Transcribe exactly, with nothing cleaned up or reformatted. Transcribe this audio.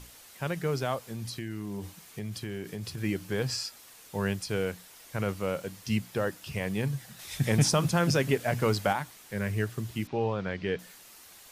kind of goes out into into into the abyss or into kind of a, a deep, dark canyon. And sometimes I get echoes back and I hear from people and I get